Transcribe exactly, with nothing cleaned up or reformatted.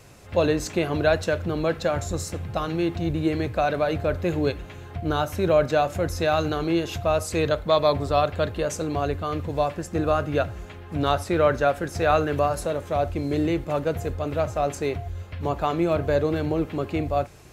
Police के हमरा चक number चार सौ सत्तानवे टी डी ए में कार्रवाई करते हुए नासिर और जाफर सियाल नामी अशखास से रकबा बागुजार करके असल मालिकान को वापस दिलवा दिया। नासिर और जाफर सियाल ने बासर अफराद की मिली भगत से पंद्रह साल से मकामी और बैरून मुल्क मुकीम